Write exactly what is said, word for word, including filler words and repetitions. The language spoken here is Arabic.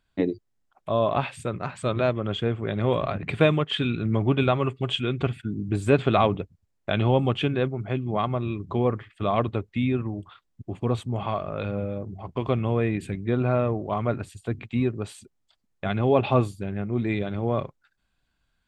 دي. اه، احسن احسن لاعب انا شايفه، يعني هو كفايه ماتش المجهود اللي عمله في ماتش الانتر في بالذات في العوده. يعني هو الماتشين لعبهم حلو، وعمل كور في العارضه كتير و... وفرص مح... آه، محققه ان هو يسجلها، وعمل اسيستات كتير. بس يعني هو الحظ، يعني هنقول ايه، يعني هو